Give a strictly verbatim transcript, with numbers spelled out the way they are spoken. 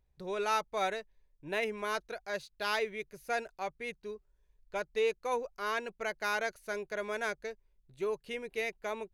धोलापर नहि मात्र स्टाइ विकसन अपितु कतेकहु आन प्रकारक सङ्क्रमणक जोखिमकेँ कम